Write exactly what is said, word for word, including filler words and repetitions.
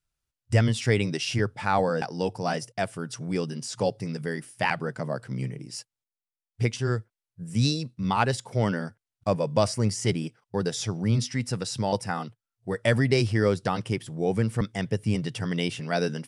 demonstrating the sheer power that localized efforts wield in sculpting the very fabric of our communities. Picture the modest corner of a bustling city or the serene streets of a small town where everyday heroes don capes woven from empathy and determination rather than